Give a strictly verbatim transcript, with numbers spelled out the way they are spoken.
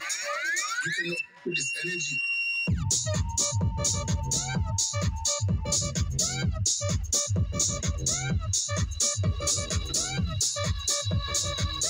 You cannot with this energy.